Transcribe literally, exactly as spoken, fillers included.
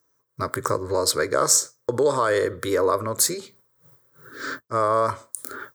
napríklad v Las Vegas. Obloha je biela v noci.